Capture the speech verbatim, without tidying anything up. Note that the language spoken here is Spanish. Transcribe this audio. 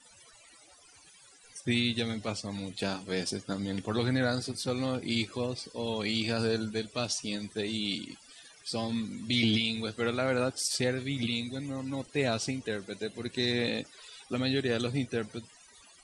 Sí, ya me pasó muchas veces también. Por lo general son son los hijos o hijas del, del paciente y son bilingües, pero la verdad ser bilingüe no, no te hace intérprete porque la mayoría de los intérpretes